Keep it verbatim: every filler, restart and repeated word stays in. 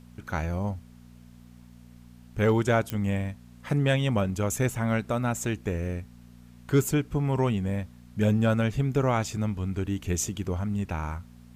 까요? 배우자 중에 한 명이 먼저 세상을 떠났을 때 그 슬픔으로 인해 몇 년을 힘들어 하시는 분들이 계시기도 합니다.